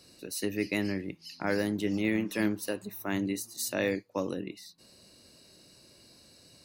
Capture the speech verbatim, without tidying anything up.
specific energy are the engineering terms that define these desired qualities.